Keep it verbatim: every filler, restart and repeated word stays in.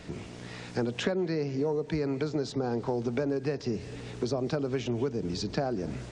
And a trendy European businessman called the Benedetti was on television with him. He's Italian.